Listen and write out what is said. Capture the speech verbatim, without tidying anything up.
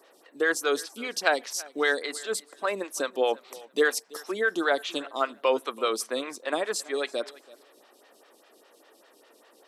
there's those few texts where it's just plain and simple. There's clear direction on both of those things, and I just feel like that's